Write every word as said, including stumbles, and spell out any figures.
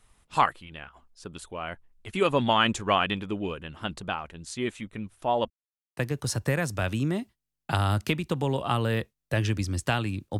"Hark ye now," said the squire, "if you have a mind to ride into the wood and hunt about and see if you can fall up..." Tak ako sa teraz bavíme, a keby to bolo ale tak, že by sme stáli